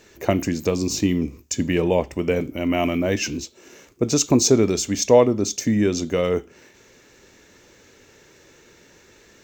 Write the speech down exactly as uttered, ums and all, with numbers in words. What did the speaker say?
countries doesn't seem to be a lot with that amount of nations. But just consider this. We started this two years ago.